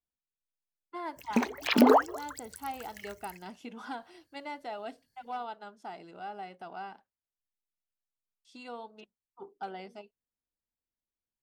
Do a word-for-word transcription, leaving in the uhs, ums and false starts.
น่าจะ น่าจะใช่อันเดียวกันนะ คิดว่า ไม่แน่ใจว่า เรียกว่าวัดน้ำใส หรือว่าอะไร แต่ว่า คิโยมิ อุ อะไรสัก